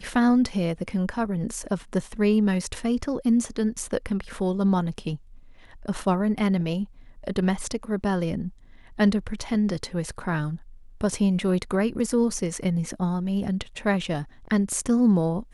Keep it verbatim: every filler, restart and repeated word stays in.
found here the concurrence of the three most fatal incidents that can befall a monarchy: a foreign enemy, a domestic rebellion, and a pretender to his crown. But he enjoyed great resources in his army and treasure, and still more